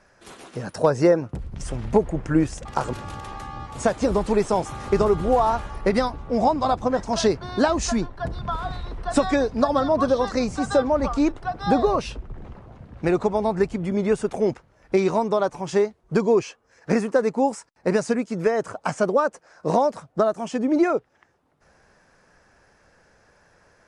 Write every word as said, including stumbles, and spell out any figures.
Et la troisième, ils sont beaucoup plus armés. Ça tire dans tous les sens. Et dans le brouhaha, eh bien, on rentre dans la première tranchée, là où je suis. Sauf que normalement, on devait rentrer ici seulement l'équipe de gauche. Mais le commandant de l'équipe du milieu se trompe et il rentre dans la tranchée de gauche. Résultat des courses, eh bien, celui qui devait être à sa droite rentre dans la tranchée du milieu.